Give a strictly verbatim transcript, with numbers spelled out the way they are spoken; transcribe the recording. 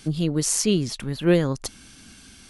He was seized with real